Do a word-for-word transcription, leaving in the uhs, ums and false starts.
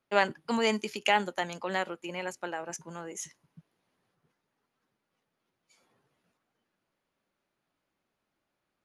Se van como identificando también con la rutina y las palabras que uno dice.